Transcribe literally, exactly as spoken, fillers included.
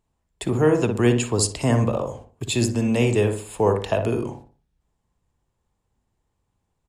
To her the bridge was tambo, which is the native for taboo.